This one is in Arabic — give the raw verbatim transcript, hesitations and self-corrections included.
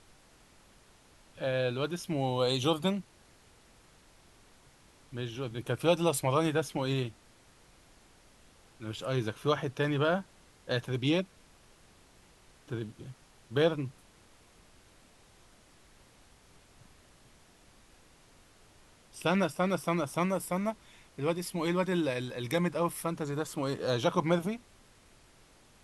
آه، الواد اسمه إيه، جوردن. مش جوردن، كان في واد الاسمراني ده اسمه ايه؟ ده مش ايزاك، في واحد تاني بقى. آه تريبير. تريبير. بيرن. استنى استنى استنى استنى استنى. الواد اسمه ايه؟ الواد ال- ال- الجامد قوي في فانتازي ده اسمه ايه؟ آه جاكوب ميرفي.